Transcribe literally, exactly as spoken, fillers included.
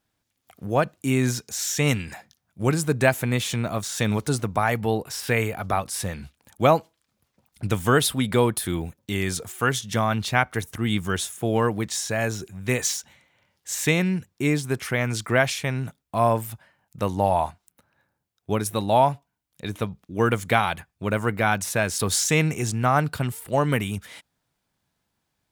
What is sin? What is the definition of sin? What does the Bible say about sin? Well, the verse we go to is First John chapter three, verse four, which says this: sin is the transgression of the law. What is the law? It is the word of God, whatever God says. So sin is nonconformity